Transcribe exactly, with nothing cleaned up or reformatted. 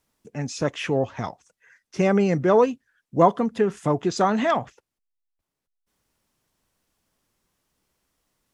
and sexual health. Tammy and Billy, welcome to Focus on Health.